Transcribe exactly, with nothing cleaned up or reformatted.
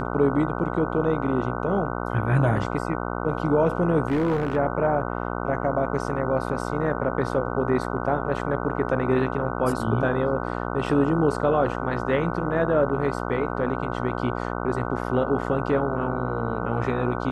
proibido porque eu tô na igreja. Então, é verdade. Acho que esse funk gospel não veio já pra, pra acabar com esse negócio assim, né? Pra pessoa poder escutar. Acho que não é porque tá na igreja que não pode Sim. escutar nenhum estilo de música, lógico. Mas dentro, né, do, do respeito ali, que a gente vê que, por exemplo, o funk é um, é um, é um gênero que